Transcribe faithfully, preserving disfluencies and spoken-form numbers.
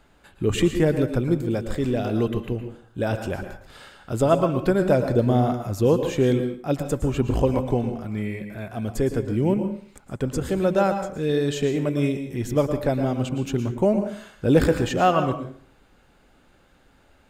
להושיט יד לתלמיד ולהתחיל להעלות אותו לאט לאט. אז הרמב"ם נותן את ההקדמה הזאת של אל תצפו שבכל מקום אני אמצא את הדיון. אתם צריכים לדעת שאם אני הסברתי כאן מה המשמעות של מקום, ללכת לשאר המקום.